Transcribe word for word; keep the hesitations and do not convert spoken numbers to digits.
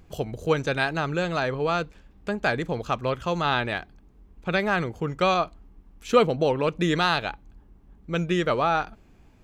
ผมควรจะแนะนำเรื่องอะไรเพราะว่าตั้งแต่ที่ผมขับรถเข้ามาเนี่ยพนักงานของคุณก็ช่วยผมโบกรถดีมากอ่ะมันดีแบบว่า